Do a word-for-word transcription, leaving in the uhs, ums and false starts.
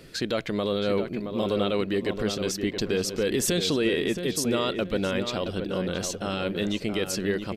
See, Doctor Maldonado, Maldonado would be a good person to speak to this, but essentially it, it's not a benign childhood illness, um, and you can get severe complications.